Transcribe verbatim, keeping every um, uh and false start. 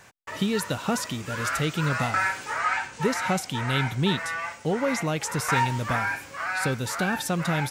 He is the husky that is taking a bath. This husky named Meat always likes to sing in the bath, so the staff sometimes